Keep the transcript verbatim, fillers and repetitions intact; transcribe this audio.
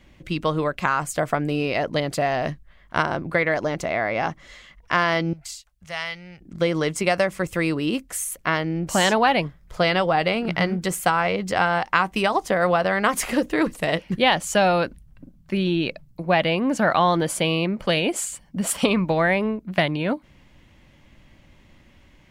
People who were cast are from the Atlanta, um, greater Atlanta area. And then they live together for three weeks and plan a wedding. Plan a wedding mm-hmm. and decide uh, at the altar whether or not to go through with it. Yeah, so the weddings are all in the same place, the same boring venue.